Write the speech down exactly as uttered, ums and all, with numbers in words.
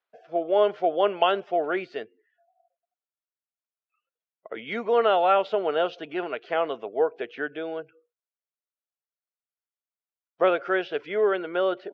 for one, for one mindful reason. Are you going to allow someone else to give an account of the work that you're doing? Brother Chris, if you were in the military,